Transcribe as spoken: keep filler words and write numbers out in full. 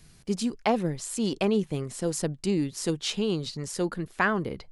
Did you ever see anything so subdued, so changed, and so confounded?